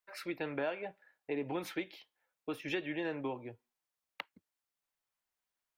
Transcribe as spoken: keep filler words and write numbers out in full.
Saxe-Wittenberg et les Brunswick au sujet du Lunenburg.